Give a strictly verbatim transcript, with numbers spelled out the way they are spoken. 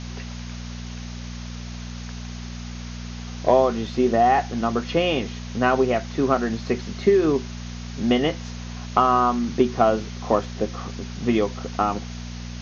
Oh, did you see that? The number changed. Now we have two hundred sixty-two minutes um, because, of course, the video um,